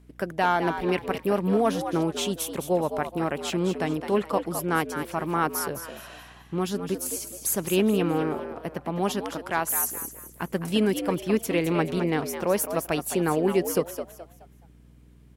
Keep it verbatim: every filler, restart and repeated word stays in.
когда, например, партнер может научить другого партнера чему-то, а не только узнать информацию. Может быть, со временем это поможет как раз отодвинуть компьютер или мобильное устройство, пойти на улицу.